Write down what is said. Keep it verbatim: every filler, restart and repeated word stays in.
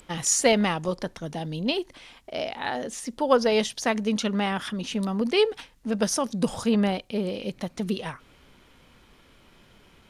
מעשה מהוות הטרדה מינית. הסיפור הזה יש פסק דין של מאה וחמישים עמודים, ובסוף דוחים את התביעה.